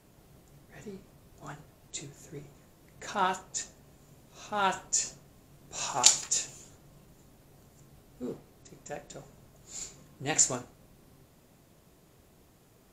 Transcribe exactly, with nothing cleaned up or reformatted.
Ready? One, two, three. Cot, hot, pot. Ooh, tic-tac-toe. Next one.